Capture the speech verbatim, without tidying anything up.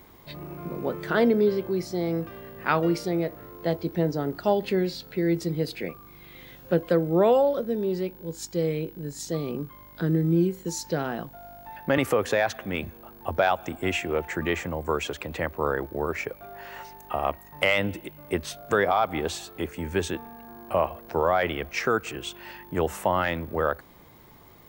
What kind of music we sing, how we sing it, that depends on cultures, periods in history. But the role of the music will stay the same underneath the style. Many folks ask me about the issue of traditional versus contemporary worship. Uh, and it's very obvious if you visit a variety of churches, you'll find where a